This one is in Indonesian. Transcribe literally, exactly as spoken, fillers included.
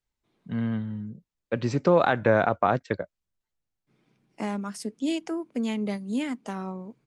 Hmm, di situ ada apa aja, Kak? Eh, maksudnya itu penyandangnya atau